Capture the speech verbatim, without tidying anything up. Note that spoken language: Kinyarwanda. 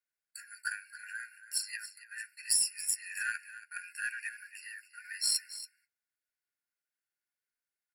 Kibagirwe kwisinzira, ngo nzarure mu bihe bikomeye.